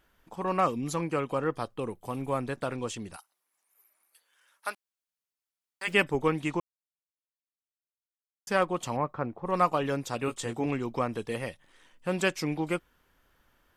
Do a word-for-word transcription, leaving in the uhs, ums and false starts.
코로나 음성 결과를 받도록 권고한 데 따른 것입니다. 한 세계보건기구 세하고 정확한 코로나 관련 자료 제공을 요구한 데 대해 현재 중국의